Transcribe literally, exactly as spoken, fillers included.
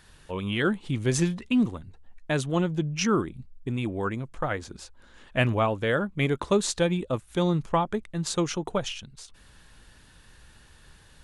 The following year, he visited England as one of the jury in the awarding of prizes, and while there made a close study of philanthropic and social questions.